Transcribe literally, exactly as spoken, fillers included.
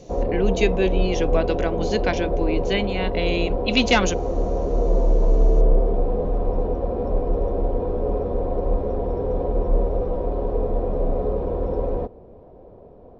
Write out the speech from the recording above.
ludzie byli, żeby była dobra muzyka, żeby było jedzenie i, i wiedziałam, że